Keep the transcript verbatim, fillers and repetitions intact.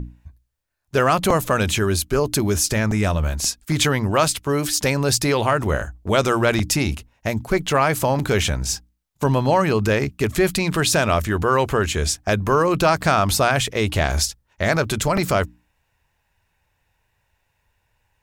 Their outdoor furniture is built to withstand the elements, featuring rust-proof stainless steel hardware, weather-ready teak, and quick-dry foam cushions. For Memorial Day, get fifteen percent off your Burrow purchase at burrow.com slash ACAST and up to twenty-five percent